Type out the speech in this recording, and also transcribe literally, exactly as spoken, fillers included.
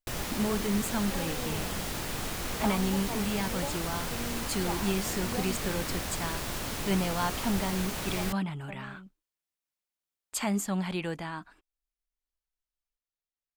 모든 성도에게 하나님 우리 아버지와 주 예수 그리스도로 조차 은혜와 평강이 있기를 원하노라. 찬송하리로다.